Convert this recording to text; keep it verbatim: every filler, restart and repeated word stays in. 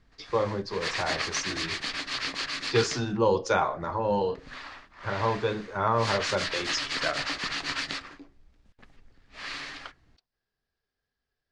突然会做的菜就是就是肉燥，然后然后跟然后还有三杯鸡这样。